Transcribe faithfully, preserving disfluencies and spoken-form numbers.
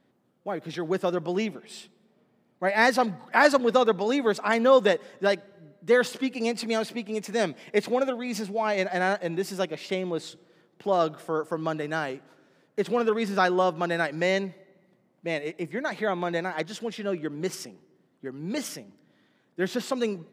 Why? Because you're with other believers. Right? As I'm as I'm with other believers, I know that like they're speaking into me, I'm speaking into them. It's one of the reasons why, and and, I, and this is like a shameless plug for, for Monday night. It's one of the reasons I love Monday night. Men, man, if you're not here on Monday night, I just want you to know you're missing. You're missing. There's just something